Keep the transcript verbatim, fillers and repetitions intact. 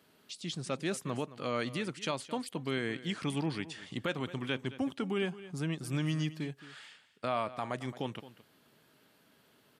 Частично, соответственно, вот э, идея заключалась в том, чтобы их разоружить. И поэтому эти наблюдательные пункты были знаменитые. Э, там один контур